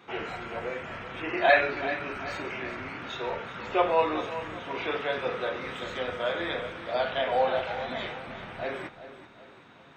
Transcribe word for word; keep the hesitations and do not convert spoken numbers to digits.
في ايروجينيك السوشيال so stop all those social trends that you just kind of area that can all that